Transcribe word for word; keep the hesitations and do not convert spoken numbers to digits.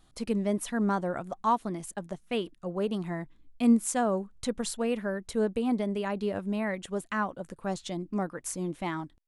to convince her mother of the awfulness of the fate awaiting her, and so to persuade her to abandon the idea of marriage was out of the question, Margaret soon found.